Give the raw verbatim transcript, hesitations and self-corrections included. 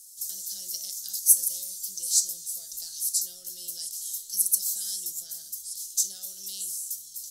and it kind of acts as air conditioning for the gaff, do you know what I mean? Like, because it's a fan new van, do you know what I mean?